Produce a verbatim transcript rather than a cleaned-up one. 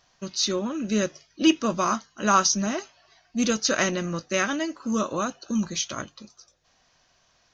Revolution wird Lipowa-Lasne wieder zu einem modernen Kurort umgestaltet.